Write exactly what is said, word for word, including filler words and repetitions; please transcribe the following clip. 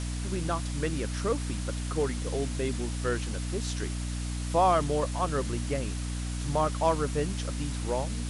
maybe not many a trophy, but according to Old Mabel's version of history, far more honorably gained, to mark our revenge of these wrongs?